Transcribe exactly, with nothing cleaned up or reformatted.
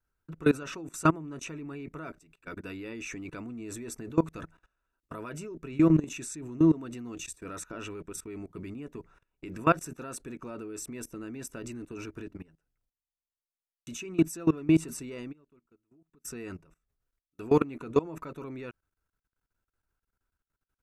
Это произошел в самом начале моей практики, когда я, еще никому неизвестный доктор, проводил приемные часы в унылом одиночестве, расхаживая по своему кабинету и двадцать раз перекладывая с места на место один и тот же предмет. В течение целого месяца я имел только двух пациентов. Дворника дома, в котором я